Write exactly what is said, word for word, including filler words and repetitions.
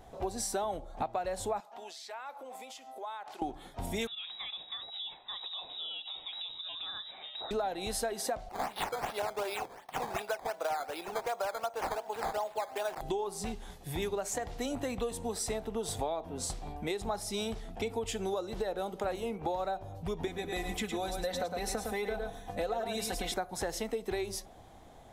posição aparece o Arthur já com vinte e quatro vírgula e Larissa e se distanciando aí de Linda Quebrada. E Linda Quebrada na terceira posição com apenas doze vírgula setenta e dois por cento dos votos. Mesmo assim, quem continua liderando para ir embora do B B B vinte e dois nesta terça-feira é Larissa, quem está com sessenta e três